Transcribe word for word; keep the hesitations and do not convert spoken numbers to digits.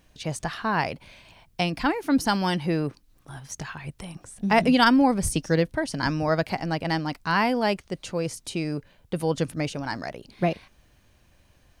She has to hide. And coming from someone who loves to hide things, mm-hmm. I, you know, I'm more of a secretive person. I'm more of a, and like, and I'm like, I like the choice to divulge information when I'm ready. Right.